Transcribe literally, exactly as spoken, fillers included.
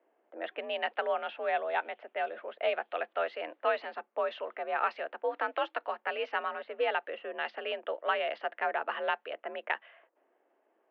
Myöskin niin, että luonnonsuojelu ja metsäteollisuus eivät ole toisiin, toisensa poissulkevia asioita. Puhutaan tuosta kohta lisää. Mä haluaisin vielä pysyä näissä lintulajeissa, että käydään vähän läpi, että mikä